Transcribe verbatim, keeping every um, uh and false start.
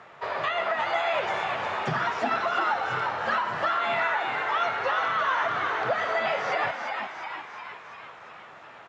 And release Tasha Woods, the fire of God! Release your shit!